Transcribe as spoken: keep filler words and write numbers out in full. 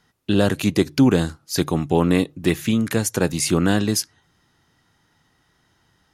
La arquitectura se compone de fincas tradicionales